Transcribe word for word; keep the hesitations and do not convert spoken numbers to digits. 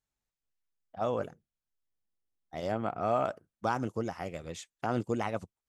اول ايام اه بعمل كل حاجه يا باشا، بعمل كل حاجه في